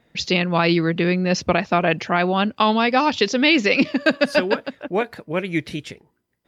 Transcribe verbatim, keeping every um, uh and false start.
understand why you were doing this, but I thought I'd try one. Oh my gosh, it's amazing. So what what what are you teaching?